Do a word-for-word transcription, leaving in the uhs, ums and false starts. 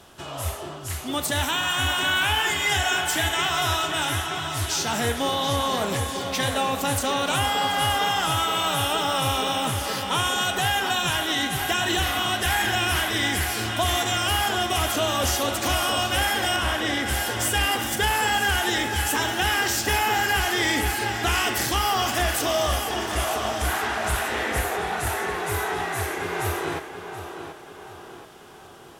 متحیرم چنانم شه مول کلافت را عادل علی دریا عادل علی قرآن با تو شد کامل علی صفتر علی سرلشتر علی بدخواه تو